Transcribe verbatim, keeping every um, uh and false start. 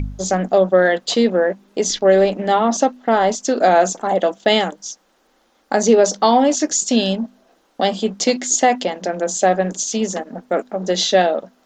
As an overachiever, it's really no surprise to us Idol fans, as he was only sixteen when he took second on the seventh season of the show.